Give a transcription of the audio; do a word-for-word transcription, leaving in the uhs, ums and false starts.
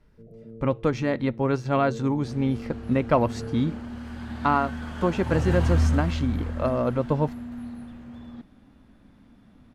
protože je podezřelé z různých nekalostí. A to, že prezident se snaží uh, do toho